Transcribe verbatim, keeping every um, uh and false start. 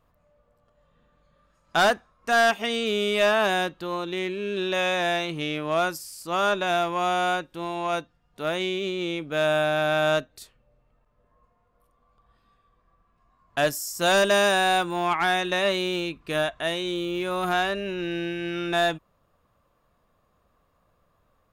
التحيات لله والصلوات والطيبات السلام عليك أيها النبي